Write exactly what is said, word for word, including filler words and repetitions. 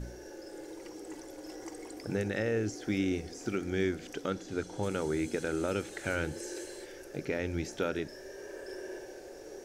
And then as we sort of moved onto the corner where you get a lot of currents, again we started